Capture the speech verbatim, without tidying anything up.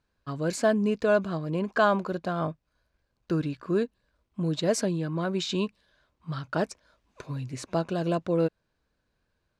ह्या वर्सांत नितळ भावनेन काम करतां हांव, तरीकय म्हज्या संयमाविशीं म्हाकाच भंय दिसपाक लागला पळय.